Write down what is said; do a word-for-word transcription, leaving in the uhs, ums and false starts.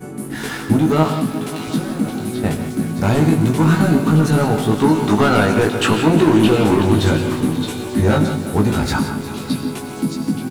우리가 네, 나에게 누구 하나 욕하는 사람 없어도 누가 나에게 조금도 의견을 물어보지 않고 그냥 어디 가자.